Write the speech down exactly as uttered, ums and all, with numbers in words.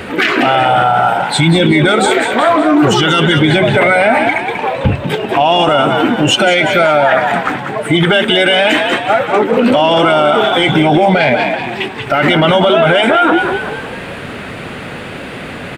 senior leaders उस जगह पे विजिट कर रहे हैं और उसका एक फीडबैक ले रहे हैं और एक लोगों में ताकि मनोबल बढ़े